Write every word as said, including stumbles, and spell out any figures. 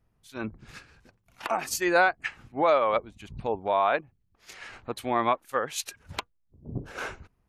And uh, see that? Whoa, that was just pulled wide. Let's warm up first.